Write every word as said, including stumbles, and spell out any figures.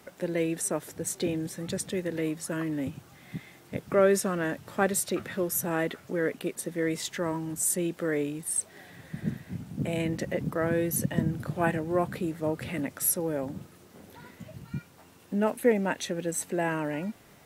the leaves off the stems and just do the leaves only. It grows on a quite a steep hillside where it gets a very strong sea breeze, and it grows in quite a rocky volcanic soil. Not very much of it is flowering,